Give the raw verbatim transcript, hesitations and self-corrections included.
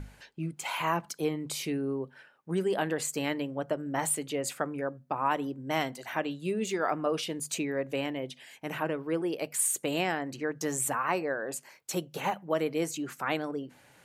You tapped into really understanding what the messages from your body meant and how to use your emotions to your advantage and how to really expand your desires to get what it is you finally